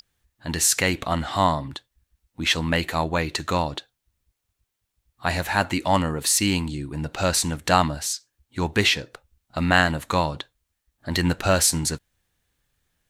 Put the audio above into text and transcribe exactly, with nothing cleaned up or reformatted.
and escape unharmed, we shall make our way to God. I have had the honor of seeing you in the person of Damas, your bishop, a man of God, and in the persons of